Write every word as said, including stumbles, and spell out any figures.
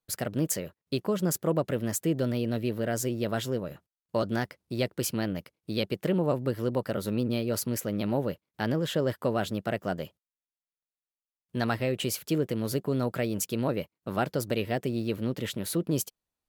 скарбницею, і кожна спроба привнести до неї нові вирази є важливою. Однак, як письменник, я підтримував би глибоке розуміння і осмислення мови, а не лише легковажні переклади. Намагаючись втілити музику на українській мові, варто зберігати її внутрішню сутність,